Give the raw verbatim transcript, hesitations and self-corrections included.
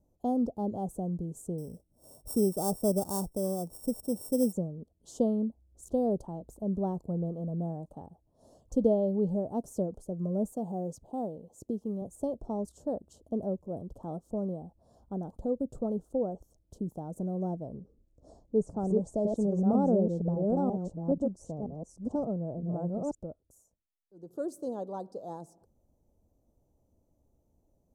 and M S N B C. She is also the author of Sister Citizen, Shame, Stereotypes, and Black Women in America. Today, we hear excerpts of Melissa Harris Perry speaking at Saint Paul's Church in Oakland, California, on October twenty-fourth, two thousand eleven. This conversation is moderated by Blanche Richardson, co-owner of Marcus Books. The first thing I'd like to ask